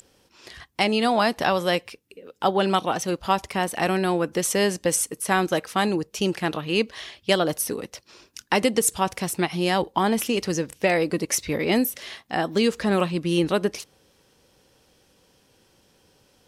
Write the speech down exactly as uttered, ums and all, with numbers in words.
And you know what? I was like, أول مرة أسوي podcast. I don't know what this is, بس it sounds like fun. والteam كان رهيب. يلا let's do it. I did this podcast مع هي. Honestly, it was a very good experience. uh, ضيوف كانوا رهيبين. ردت